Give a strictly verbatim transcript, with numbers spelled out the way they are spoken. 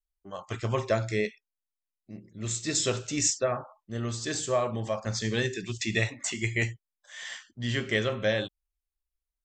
ma perché a volte anche mh, lo stesso artista nello stesso album fa canzoni praticamente tutte identiche, che dici ok, sono belle,